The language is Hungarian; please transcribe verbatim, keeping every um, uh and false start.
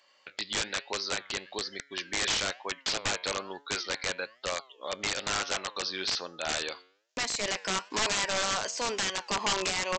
így jönnek hozzánk ilyen kozmikus bírság, hogy szabálytalanul közlekedett a, ami a nászának az űrszondája. Mesélek a magáról a szondának a hangjáról.